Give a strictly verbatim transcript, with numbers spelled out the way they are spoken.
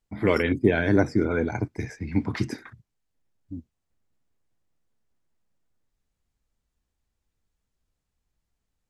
Florencia es la ciudad del arte, sí, un poquito.